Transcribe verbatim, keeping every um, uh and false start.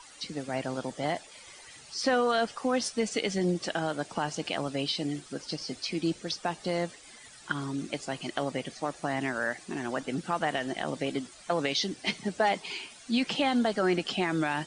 to the right a little bit. So, of course, this isn't uh, the classic elevation with just a two D perspective. Um, it's like an elevated floor plan, or I don't know what they call that, an elevated elevation. But you can, by going to camera,